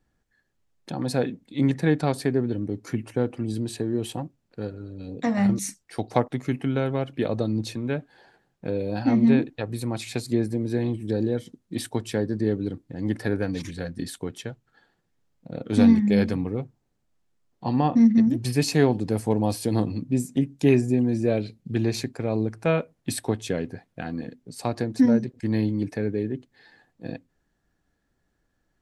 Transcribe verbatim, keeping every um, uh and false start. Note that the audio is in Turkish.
Ya mesela İngiltere'yi tavsiye edebilirim. Böyle kültürel turizmi seviyorsan. Ee, hem Evet. çok farklı kültürler var bir adanın içinde. Ee, Hı hem hı. de ya bizim açıkçası gezdiğimiz en güzel yer İskoçya'ydı diyebilirim. Yani İngiltere'den de güzeldi İskoçya. Ee, özellikle Hmm. Edinburgh. Hı Ama hı. e, bize şey oldu deformasyonun. Biz ilk gezdiğimiz yer Birleşik Krallık'ta İskoçya'ydı. Yani Hı. Southampton'daydık, Güney İngiltere'deydik.